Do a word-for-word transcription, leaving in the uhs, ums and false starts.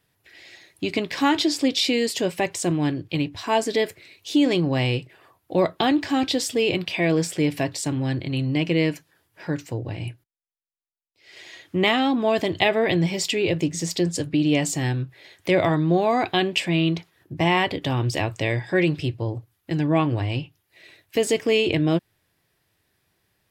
You can consciously choose to affect someone in a positive, healing way, or unconsciously and carelessly affect someone in a negative, hurtful way. Now, more than ever in the history of the existence of B D S M, there are more untrained, bad doms out there hurting people in the wrong way, physically, emotionally,